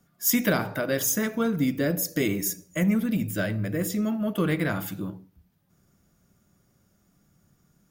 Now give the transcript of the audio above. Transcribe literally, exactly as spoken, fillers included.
Si tratta del sequel di Dead Space e ne utilizza il medesimo motore grafico.